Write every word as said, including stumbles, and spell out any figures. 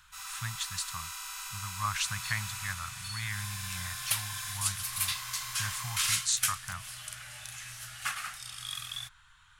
flinched this time. With a rush they came together, rearing in the air, jaws wide apart. Their forefeet struck out.